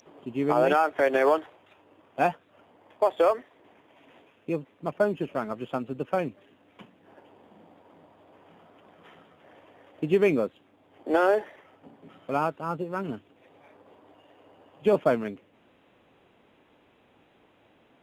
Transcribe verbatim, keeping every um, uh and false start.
Did you ring me? I don't no one. Eh? What's up? Yeah, my phone just rang. I've just answered the phone. Did you ring us? No. Well, how, how did it ring then? Did your phone ring?